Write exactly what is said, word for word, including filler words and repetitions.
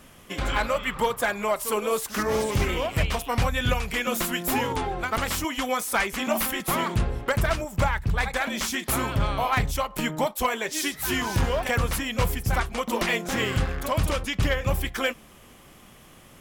I know be bolt and nut, so no screw me. Cause my money long, ain't no sweet you. Now my shoe you one size, it no fit you. Better move back, like that is shit too. Or I chop you, go toilet, shit you. Kerosene, no fit start motor engine. Tonto D K, no fit claim.